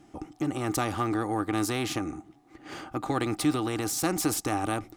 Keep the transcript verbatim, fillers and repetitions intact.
an anti-hunger organization. According to the latest census data,